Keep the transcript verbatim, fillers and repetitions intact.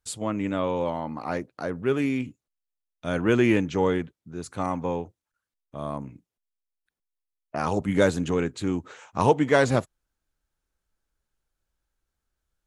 This one, you know, um, I I really I really enjoyed this combo. Um, I hope you guys enjoyed it too. I hope you guys have